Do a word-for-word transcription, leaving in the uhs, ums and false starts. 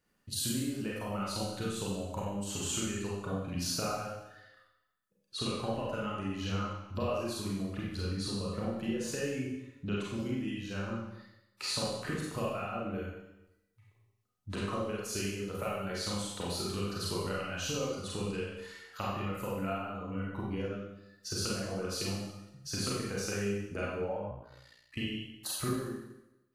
utilise l'information que tu as sur mon compte, sur ceux des autres comptes publicitaires, sur le comportement des gens, basé sur les mots-clés que vous avez sur votre compte, puis essaye de trouver des gens qui sont plus probables de convertir, de faire une action sur ton site web, que ce soit faire un achat, que ce soit de remplir un formulaire, ou un courriel. C'est ça la conversion. C'est ça que tu essaies d'avoir. Puis tu peux